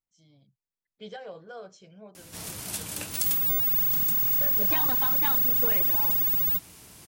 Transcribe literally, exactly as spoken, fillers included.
己比较有热情，或者是你这样的方向是对的啊。